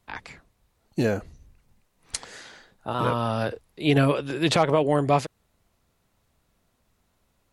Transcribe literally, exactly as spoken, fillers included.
back. Yeah. Uh, yep. You know, they talk about Warren Buffett.